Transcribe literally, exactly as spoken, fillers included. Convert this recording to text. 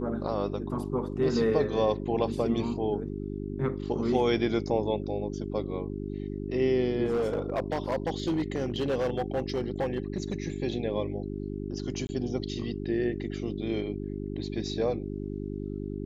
Voilà. Ah, Et d'accord. transporter Mais c'est pas les, grave, pour la les famille, ciments. faut, Oui. faut, faut Oui. aider de temps en temps, donc c'est pas grave. Et Oui, c'est euh, ça. à part, à part ce week-end, généralement, quand tu as du temps libre, qu'est-ce que tu fais généralement? Est-ce que tu fais des activités, quelque chose de, de spécial?